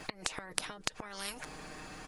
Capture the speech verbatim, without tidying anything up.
Enter account Orling.